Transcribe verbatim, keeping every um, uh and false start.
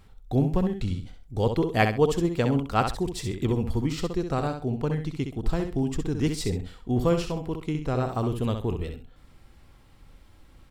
কোম্পানিটি গত এক বছরে কেমন কাজ করছে এবং ভবিষ্যতে তারা কোম্পানিটিকে কোথায় পৌঁছতে দেখছেন, উভয় সম্পর্কেই তারা আলোচনা করবেন।